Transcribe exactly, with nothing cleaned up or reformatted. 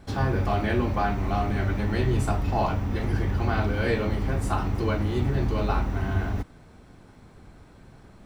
ใช่แต่ตอนนี้โรงพยาบาลของเราเนี่ยมันยังไม่มีซัพพอร์ตอย่างอื่นเข้ามาเลยเรามีแค่สามตัวนี้ที่เป็นตัวหลักนะ